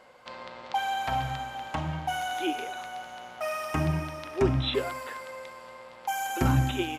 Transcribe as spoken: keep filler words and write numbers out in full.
Yeah, Woodchuck, Blockhead.